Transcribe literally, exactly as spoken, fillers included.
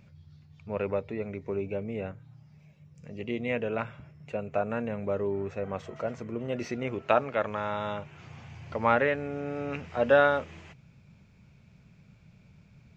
murai batu yang dipoligami ya. Nah, jadi ini adalah jantanan yang baru saya masukkan. Sebelumnya di sini hutan karena kemarin ada